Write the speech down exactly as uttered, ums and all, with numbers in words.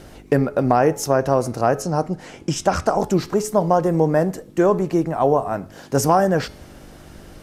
im Mai zweitausenddreizehn hatten. Ich dachte auch, du sprichst nochmal den Moment Derby gegen Aue an. Das war eine